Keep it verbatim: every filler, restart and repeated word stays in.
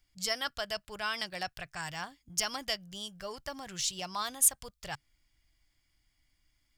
ಜನಪದ ಪುರಾಣಗಳ ಪ್ರಕಾರ ಜಮದಗ್ನಿ ಗೌತಮ ಋಷಿಯ ಮಾನಸ ಪುತ್ರ.